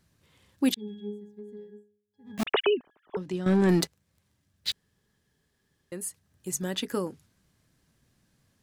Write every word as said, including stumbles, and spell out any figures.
which introduces visitors of the island. Is magical.